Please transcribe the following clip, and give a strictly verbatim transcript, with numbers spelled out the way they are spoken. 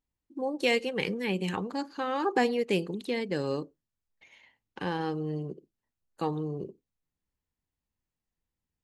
Muốn chơi cái mảng này thì không có khó, bao nhiêu tiền cũng chơi được. Ờ, còn